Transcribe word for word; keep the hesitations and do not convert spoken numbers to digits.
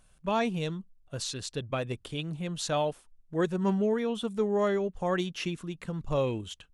By him, assisted by the king himself, were the memorials of the royal party chiefly composed.